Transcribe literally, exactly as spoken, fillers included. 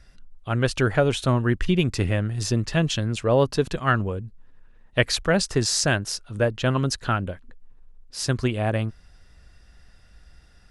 On Mister Heatherstone repeating to him his intentions relative to Arnwood, expressed his sense of that gentleman's conduct, simply adding,